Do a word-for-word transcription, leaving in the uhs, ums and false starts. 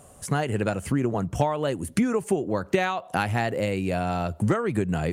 Last night, hit about a three to one parlay. It was beautiful. It worked out. I had a uh, very good night.